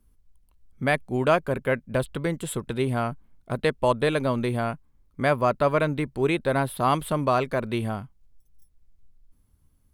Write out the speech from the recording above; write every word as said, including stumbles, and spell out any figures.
ਮੈਂ ਕੂੜਾ ਕਰਕਟ ਡਸਟਬਿਨ 'ਚ ਸੁੱਟਦੀ ਹਾਂ ਅਤੇ ਪੌਦੇ ਲਗਾਉਂਦੀ ਹਾਂ, ਮੈਂ ਵਾਤਾਵਰਨ ਦੀ ਪੂਰੀ ਤਰ੍ਹਾਂ ਸਾਂਭ ਸੰਭਾਲ ਕਰਦੀ ਹਾਂ।